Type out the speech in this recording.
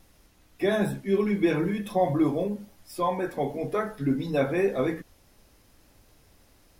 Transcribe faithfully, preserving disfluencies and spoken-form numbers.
Quinze hurluberlus trembleront sans mettre en contact le minaret avec